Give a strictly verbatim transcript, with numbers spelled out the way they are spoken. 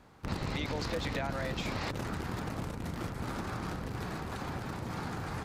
Eagles catching downrange.